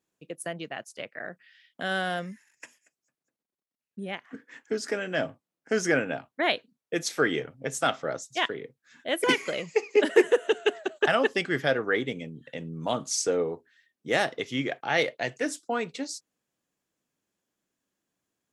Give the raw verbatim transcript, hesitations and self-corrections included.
we could send you that sticker. Um, yeah. Who's gonna know? Who's gonna know? Right. It's for you. It's not for us. It's yeah, for you. Exactly. I don't think we've had a rating in in months. So yeah, if you, I at this point just